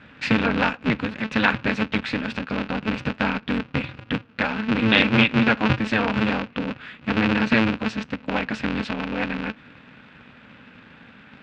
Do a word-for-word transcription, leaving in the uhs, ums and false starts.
sillä että se lähtee sieltä yksilöstä, katsotaan, että mistä tämä tyyppi tykkää, niin, mitä kohti se ohjautuu, ja mennään sen mukaisesti, kun aikaisemmin se on ollut enemmän